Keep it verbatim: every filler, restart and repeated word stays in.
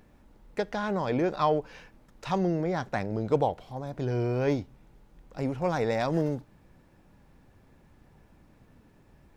ก็กล้าหน่อยเลือกเอาถ้ามึงไม่อยากแต่งมึงก็บอกพ่อแม่ไปเลยอายุเท่าไหร่แล้วมึง